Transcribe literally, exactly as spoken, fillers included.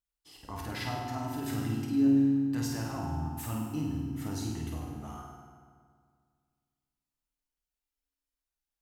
Auf der Schalltafel verriet ihr, dass der Raum von innen versiegelt worden war.